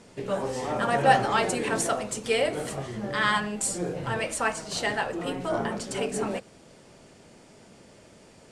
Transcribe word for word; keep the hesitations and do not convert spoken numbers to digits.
And I've learned that I do have something to give, and I'm excited to share that with people and to take something